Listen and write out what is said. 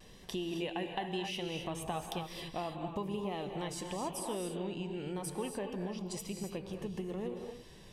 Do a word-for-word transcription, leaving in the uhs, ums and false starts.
или обещанные поставки повлияют на ситуацию, ну и насколько это может действительно какие-то дыры